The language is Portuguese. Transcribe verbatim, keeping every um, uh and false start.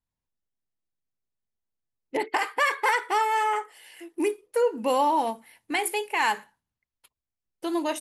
Muito bom! Mas vem cá, tu não gostou?